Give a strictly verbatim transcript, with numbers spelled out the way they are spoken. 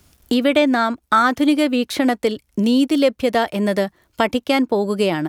ഇവിടെ നാം ആധുനിക വീക്ഷണത്തിൽ നീതിലഭ്യത എന്നത് പഠിക്കാൻ പോകുകയാണ്.